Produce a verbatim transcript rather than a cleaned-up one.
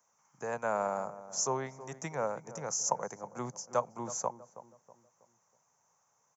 Then uh sewing knitting a knitting a sock, I think a blue dark blue sock.